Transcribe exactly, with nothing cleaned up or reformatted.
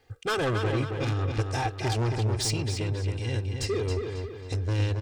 Not everybody, um, but that is one thing we've seen again and again, too. And then